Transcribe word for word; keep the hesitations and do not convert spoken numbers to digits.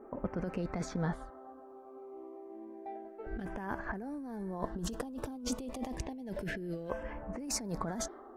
をお届けいたします。またハローワンを身近に感じていただくための工夫を随所に凝らして